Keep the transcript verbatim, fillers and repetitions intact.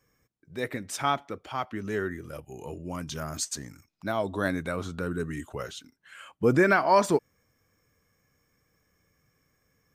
that can top the popularity level of one John Cena? Now, granted, that was a W W E question. But then I also